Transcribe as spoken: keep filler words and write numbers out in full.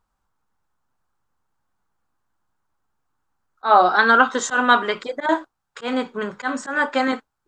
اه انا رحت شرم قبل كده، كانت من كام سنة، كانت